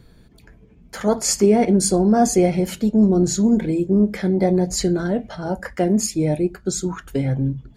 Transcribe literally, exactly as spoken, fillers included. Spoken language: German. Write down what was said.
Trotz der im Sommer sehr heftigen Monsunregen kann der Nationalpark ganzjährig besucht werden.